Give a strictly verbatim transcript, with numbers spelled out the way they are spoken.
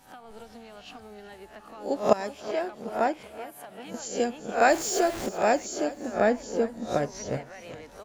Купаться, купаться, купаться, купаться, купаться, купаться.